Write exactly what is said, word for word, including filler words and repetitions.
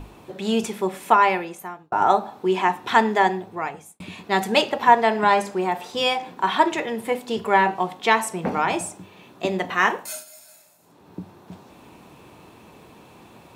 the beautiful fiery sambal, we have pandan rice. Now to make the pandan rice, we have here one hundred fifty grams of jasmine rice in the pan.